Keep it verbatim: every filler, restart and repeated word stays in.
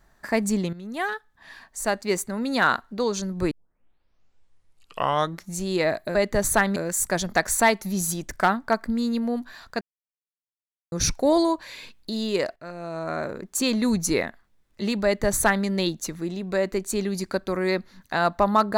ходили меня, соответственно, у меня должен быть, а... где это сами, скажем так, сайт-визитка, как минимум, в школу, и э, те люди, либо это сами нейтивы, либо это те люди, которые э, помогают